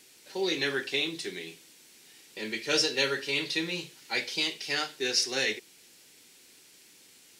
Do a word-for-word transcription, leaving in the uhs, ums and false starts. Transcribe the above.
pulley never came to me. And because it never came to me, I can't count this leg.